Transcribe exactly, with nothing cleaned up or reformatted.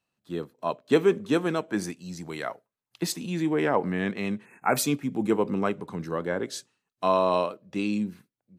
give up. Give it, giving up is the easy way out. It's the easy way out, man. And I've seen people give up in life, become drug addicts. Uh, they've